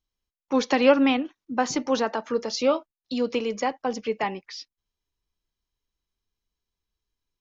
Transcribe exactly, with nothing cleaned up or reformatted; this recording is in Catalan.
Posteriorment va ser posat a flotació i utilitzat pels britànics.